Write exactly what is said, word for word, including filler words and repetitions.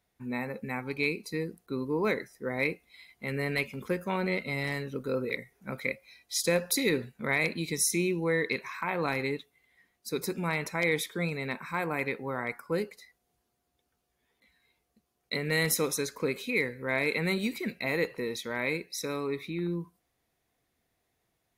na- navigate to Google Earth, right? And then they can click on it and it'll go there. Okay, step two, right? You can see where it highlighted. So it took my entire screen and it highlighted where I clicked. And then, so it says click here, right? And then you can edit this, right? So if you